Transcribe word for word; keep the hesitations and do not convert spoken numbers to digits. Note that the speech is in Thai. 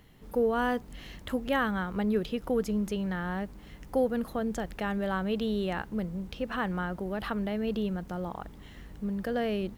กูว่าทุกอย่างอ่ะมันอยู่ที่กูจริงๆนะกูเป็นคนจัดการเวลาไม่ดีอ่ะเหมือนที่ผ่านมากูก็ทำได้ไม่ดีมาตลอดมันก็เลย